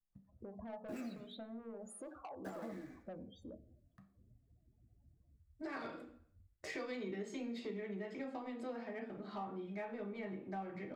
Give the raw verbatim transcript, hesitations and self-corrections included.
不太会去深入思考一个问题。那说明你的兴趣就是你在这个方面做的还是很好，你应该没有面临到这种